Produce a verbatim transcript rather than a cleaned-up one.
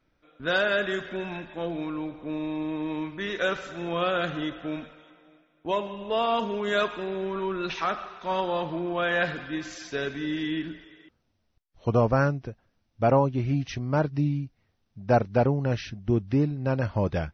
ذلكم قولكم بأفواهكم والله يقول الحق وهو يهدي السبيل. خداوند برای هیچ مردی در درونش دو دل ننهاده